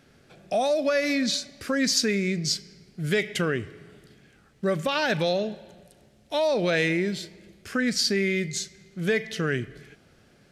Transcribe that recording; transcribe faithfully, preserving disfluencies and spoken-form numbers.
always precedes victory. Revival always precedes victory.